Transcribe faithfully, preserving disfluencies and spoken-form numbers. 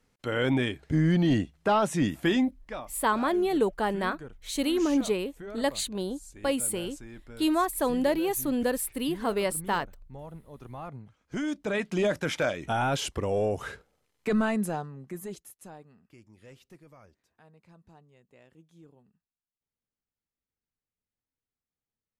Böne, Bühne, Dasi, Finca. सामान्य लोकांना श्री म्हणजे लक्ष्मी, पैसे किंवा सौंदर्य सुंदर स्त्री हवे असतात. Heute redet Liechtenstein. Eine Sprache. Gemeinsam Gesicht zeigen. Gegen rechte Gewalt. Eine Kampagne der Regierung.